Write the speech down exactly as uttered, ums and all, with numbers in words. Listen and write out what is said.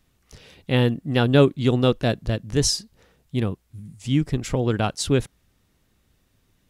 And now note, you'll note that that this, you know, view controller.swift